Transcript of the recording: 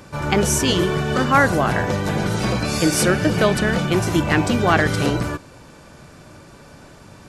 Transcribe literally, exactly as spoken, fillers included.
and C for hard water. Insert the filter into the empty water tank